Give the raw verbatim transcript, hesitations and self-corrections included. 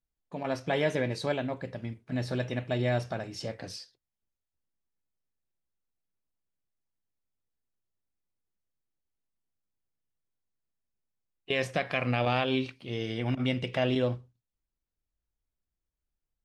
Como las playas de Venezuela, ¿no? Que también Venezuela tiene playas paradisíacas. Fiesta, carnaval, eh, un ambiente cálido.